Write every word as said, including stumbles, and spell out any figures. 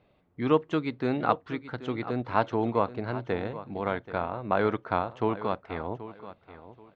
유럽 쪽이든 아프리카 쪽이든 다 좋은 것 같긴 한데 뭐랄까 마요르카 좋을 것 같아요.